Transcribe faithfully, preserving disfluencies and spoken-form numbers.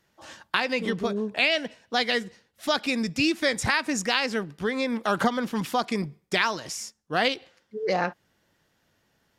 I think mm-hmm. you're put and like I fucking the defense. Half his guys are bringing are coming from fucking Dallas, right? Yeah.